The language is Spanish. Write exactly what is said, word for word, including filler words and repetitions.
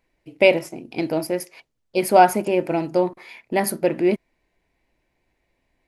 dispersen. Entonces, eso hace que de pronto la supervivencia